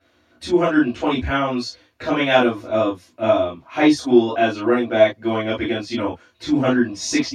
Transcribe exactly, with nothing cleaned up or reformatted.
two hundred twenty pounds coming out of, of um, high school as a running back going up against, you know, two hundred sixty